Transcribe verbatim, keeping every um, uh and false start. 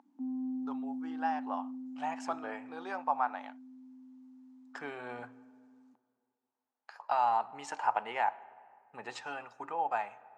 The Movie แรกเหรอแรกสุดเลยเนื้อเรื่องประมาณไหนอ่ะคืออ่ามีสถาปนิกอ่ะเหมือนจะเชิญคูโดไป